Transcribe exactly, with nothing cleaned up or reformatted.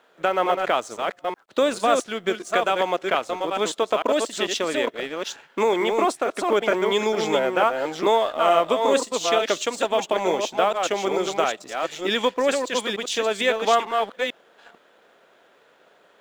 когда нам отказывают. Кто из вас любит, когда вам отказывают? Вот вы что-то просите человека, ну, не просто какое-то ненужное, да, но а, вы просите человека в чем-то вам помочь, да, в чем вы нуждаетесь. Или вы просите, чтобы человек вам